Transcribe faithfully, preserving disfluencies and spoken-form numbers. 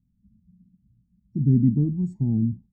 The baby bird was home,